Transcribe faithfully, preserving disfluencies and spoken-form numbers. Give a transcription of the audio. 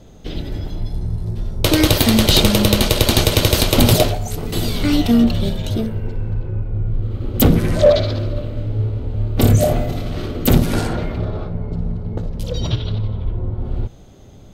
I don't hate you.